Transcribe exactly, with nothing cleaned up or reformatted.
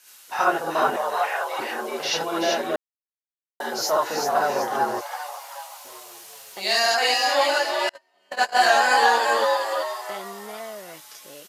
سبحانك اللهم وبحمدك أشهد أن لا إله إلا أنت أستغفرك وأتوب إليك. يا أيها الذين آمنوا